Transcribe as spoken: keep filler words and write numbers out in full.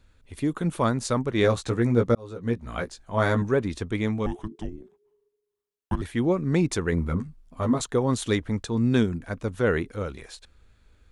If you can find somebody else to ring the bells at midnight, I am ready to begin work at dawn. If you want me to ring them, I must go on sleeping till noon at the very earliest.